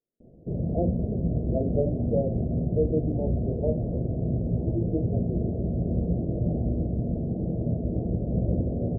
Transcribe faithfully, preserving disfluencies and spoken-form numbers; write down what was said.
Ainsi, l'album sonne résolument de rock ou de composé.